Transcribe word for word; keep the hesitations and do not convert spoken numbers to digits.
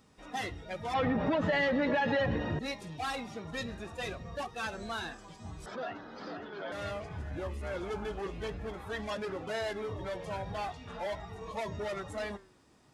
Hey, and for all you pussy ass niggas out there, bitch, buy you some business to stay the fuck out of mine. Cut. Uh, you know what I'm saying? Little nigga with a big pin of free, my nigga bag, you know what I'm talking about? Or fuck boy entertainment.